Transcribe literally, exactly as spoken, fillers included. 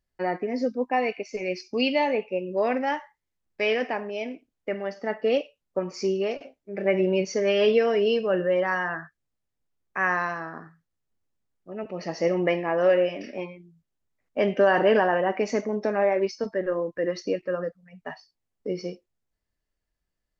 tiene su época de que se descuida, de que engorda, pero también demuestra que consigue redimirse de ello y volver a, a bueno, pues a ser un vengador en, en, en toda regla. La verdad que ese punto no lo había visto, pero, pero es cierto lo que comentas. Sí, sí.